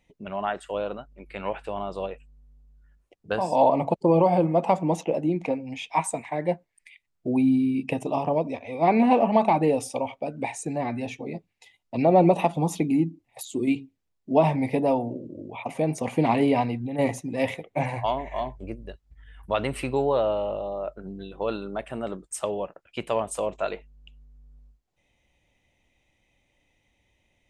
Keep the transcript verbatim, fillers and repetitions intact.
من وانا عيل صغير ده، يمكن رحت وانا صغير بس. اه انا كنت بروح المتحف المصري القديم، كان مش احسن حاجه. وكانت الاهرامات يعني يعني انها الاهرامات عاديه الصراحه، بقت بحس انها عاديه شويه. انما المتحف المصري الجديد تحسه ايه، وهم كده، وحرفيا صارفين عليه يعني ابن ناس من الاخر. اه اه جدا. وبعدين في جوه اللي هو المكنه اللي بتصور، اكيد طبعا اتصورت عليها.